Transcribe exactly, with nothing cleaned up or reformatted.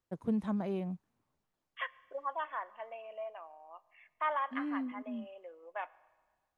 แต่คุณทำเองร้านอาหารทะเลเลยเหรอถ้าร้านอืมอาหารทะเลอืมหรือแบบ